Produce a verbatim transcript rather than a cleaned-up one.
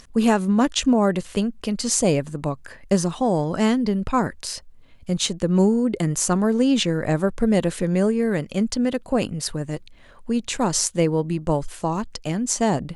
We have much more to think and to say of the book, as a whole and in parts, and should the mood and summer leisure ever permit a familiar and intimate acquaintance with it, we trust they will be both thought and said.